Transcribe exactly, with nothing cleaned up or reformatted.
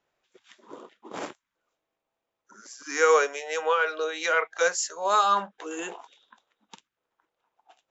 сделай минимальную яркость лампы